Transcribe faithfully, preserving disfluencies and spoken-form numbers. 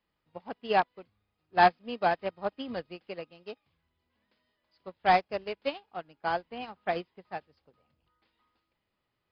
बहुत ही आपको लाजमी बात है, बहुत ही मजे के लगेंगे। इसको फ्राई कर लेते हैं और निकालते हैं और फ्राइज के साथ इसको देंगे।